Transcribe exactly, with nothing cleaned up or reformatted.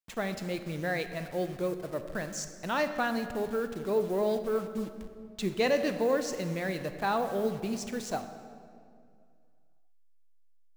trying to make me marry an old goat of a prince, and I finally told her to go roll her hoop, to get a divorce and marry the foul old beast herself.